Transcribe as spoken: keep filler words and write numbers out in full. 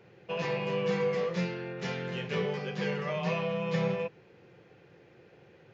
You know that there are